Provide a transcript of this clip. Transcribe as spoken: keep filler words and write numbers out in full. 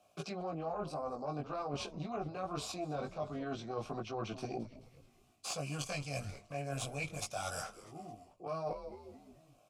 fifty-one yards on him on the ground, which you would have never seen that a couple years ago from a Georgia team. So you're thinking maybe there's a weakness down there? Well,